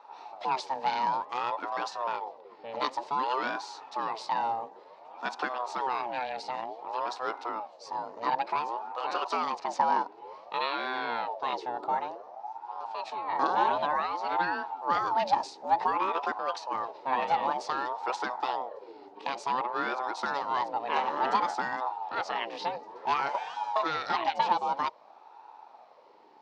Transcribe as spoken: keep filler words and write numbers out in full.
Pierce the veil. Oh, I've got some now. And that's a four yes. Torso. That's Kevin Sewell. Know your son. You missed Rip too. So, not a bit crazy? Don't tell it to him. Let's go solo. Oh. Plans for recording? Feature. Oh, on the horizon. Well, we're just recording. I'm gonna mix now. Alright, did one song. For the same thing. Can't say what it was. I'm gonna say it was, but we did it. We did it. That's interesting. Why? I'm getting in trouble if I